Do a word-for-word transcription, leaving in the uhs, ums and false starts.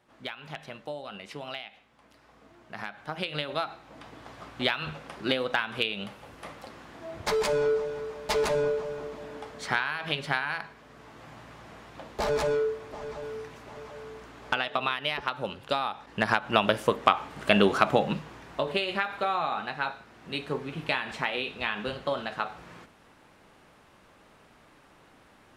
ย้ำแท็บเทมโปก่อนในช่วงแรกนะครับถ้าเพลงเร็วก็ย้ำเร็วตามเพลงช้าเพลงช้าอะไรประมาณเนี้ยครับผมก็นะครับลองไปฝึกปรับกันดูครับผมโอเคครับก็นะครับนี่คือวิธีการใช้งานเบื้องต้นนะครับ